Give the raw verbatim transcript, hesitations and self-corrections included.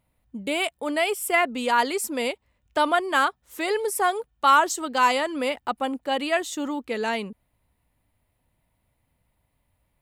Day उन्नैस सए बियालिस मे तमन्ना फिल्म सङ्ग पार्श्व गायनमे अपन करियर शुरू कयलनि।